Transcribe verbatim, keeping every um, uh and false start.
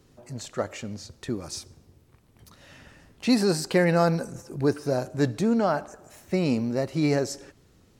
instructions to us. Jesus is carrying on with uh, the do not theme that he has